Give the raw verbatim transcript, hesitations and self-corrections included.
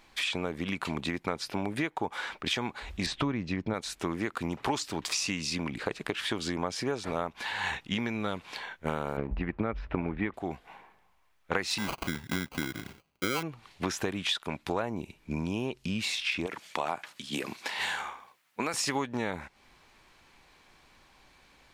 посвящена великому девятнадцатому веку, причем истории девятнадцатого века не просто вот всей Земли, хотя, конечно, все взаимосвязано, а именно девятнадцатому веку Российской империи. Он в историческом плане неисчерпаем. У нас сегодня